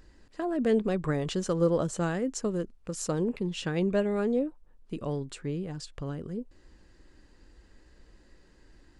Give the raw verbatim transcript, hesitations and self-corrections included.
Shall I bend my branches a little aside so that the sun can shine better on you?" the old tree asked politely.